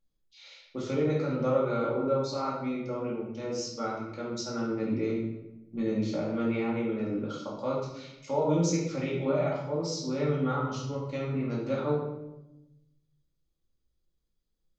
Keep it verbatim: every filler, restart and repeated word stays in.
والفريق ده كان درجة أولى وصعد بيه الدوري الممتاز بعد كام سنة من الإيه من ال- في ألمانيا يعني من الإخفاقات. فهو بيمسك فريق واقع خالص ويعمل معاه مشروع كامل ينجحه.